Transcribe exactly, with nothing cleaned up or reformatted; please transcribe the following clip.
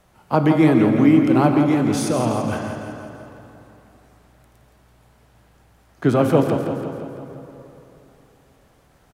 I began to weep and I began to sob because I felt the